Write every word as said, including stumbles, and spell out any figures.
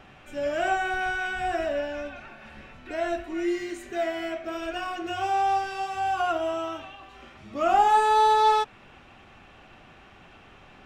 Te fuiste para no